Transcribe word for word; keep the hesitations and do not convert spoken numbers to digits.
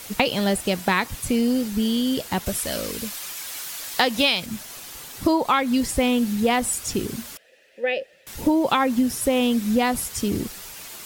Right, and let's get back to the episode. Again, who are you saying yes to? Right? Who are you saying yes to?